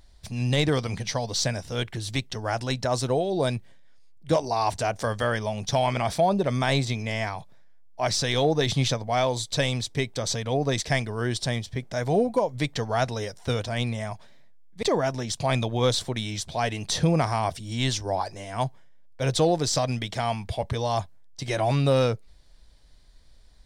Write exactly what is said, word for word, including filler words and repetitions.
neither of them control the centre third because Victor Radley does it all and got laughed at for a very long time. And I find it amazing now. I see all these New South Wales teams picked. I see all these Kangaroos teams picked. They've all got Victor Radley at thirteen now. Victor Radley's playing the worst footy he's played in two and a half years right now, but it's all of a sudden become popular to get on the